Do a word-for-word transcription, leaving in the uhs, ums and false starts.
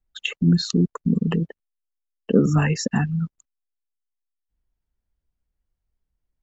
posthumously promoted to vice admiral.